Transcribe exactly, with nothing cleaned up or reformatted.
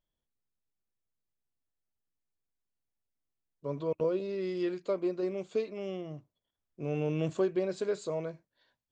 Abandonou e ele também daí não fez, não, não, não não foi bem na seleção, né?